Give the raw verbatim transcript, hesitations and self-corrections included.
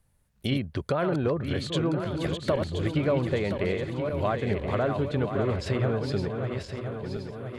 ఈ దుకాణంలో rest room ఎంత మురికిగా ఉంటాయంటే వాటిని వాడాల్సి వచ్చినప్పుడు అసహ్యం వేస్తుంది.